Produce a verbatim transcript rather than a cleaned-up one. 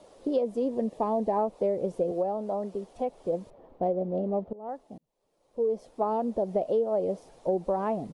He has even found out there is a well-known detective by the name of Larkin, who is fond of the alias O'Brien.